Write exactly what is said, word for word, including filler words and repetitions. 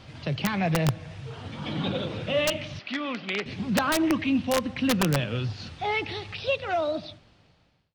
To Canada. Excuse me, I'm looking for the Clitheroes. Uh, Clitheroes?